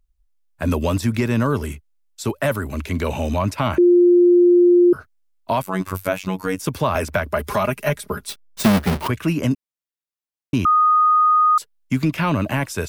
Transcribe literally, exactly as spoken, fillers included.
And the ones who get in early so everyone can go home on time. Offering professional-grade supplies backed by product experts so you can quickly and you can count on access